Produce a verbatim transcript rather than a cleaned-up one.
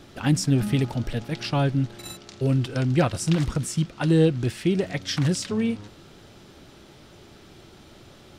einzelne Befehle komplett wegschalten. Und ähm, ja, das sind im Prinzip alle Befehle, Action History.